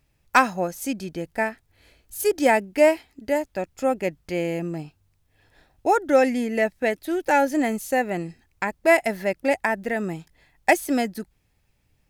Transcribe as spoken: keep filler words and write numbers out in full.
axɔ sidi ɖeka. Sidia ge ɖe tɔtrɔ geɖe me. Woɖoli le ƒe two thousand seven akpe eve kple adre me esime du